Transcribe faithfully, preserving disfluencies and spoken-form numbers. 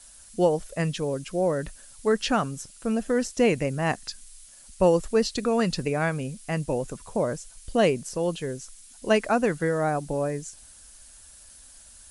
Wolfe and George Ward were chums from the first day they met. Both wished to go into the army, and both, of course, played soldiers, like other virile boys.